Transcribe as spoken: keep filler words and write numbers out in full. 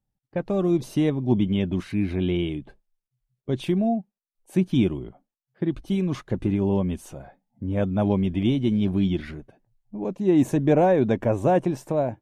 которую все в глубине души жалеют. Почему? Цитирую. «Хребтинушка переломится, ни одного медведя не выдержит. Вот я и собираю доказательства,